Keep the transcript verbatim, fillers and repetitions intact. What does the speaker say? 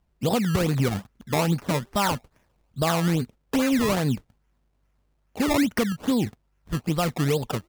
לא רק בלגיה, באו מצרפת, באו מאינגלנד. כולם התקבצו. פסטיבל קולורקה